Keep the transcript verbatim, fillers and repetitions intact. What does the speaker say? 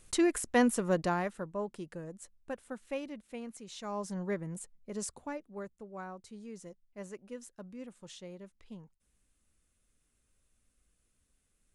Too expensive a dye for bulky goods, but for faded fancy shawls and ribbons, it is quite worth the while to use it, as it gives a beautiful shade of pink.